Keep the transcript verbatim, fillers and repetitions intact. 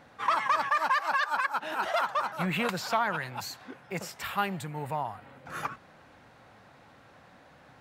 You hear the sirens. It's time to move on.